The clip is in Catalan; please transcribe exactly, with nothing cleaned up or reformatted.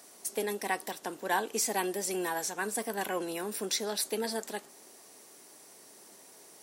tenen caràcter temporal i seran designades abans de cada reunió en funció dels temes a tractar.